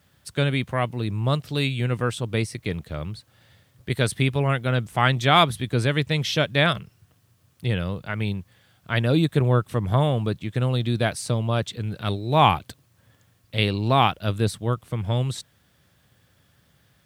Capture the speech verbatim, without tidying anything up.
It's going to be probably monthly universal basic incomes because people aren't going to find jobs because everything's shut down. You know, I mean, I know you can work from home, but you can only do that so much, and a lot, a lot of this work from home